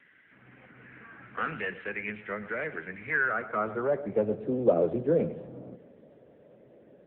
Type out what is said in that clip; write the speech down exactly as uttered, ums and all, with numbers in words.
I'm dead set against drunk drivers, and here I caused a wreck because of two lousy drinks.